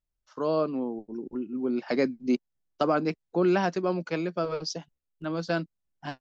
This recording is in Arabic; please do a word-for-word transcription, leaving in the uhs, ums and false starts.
الزعفران وال- والحاجات دي. طبعا دي كلها هتبقى مكلفة، بس احنا مثلا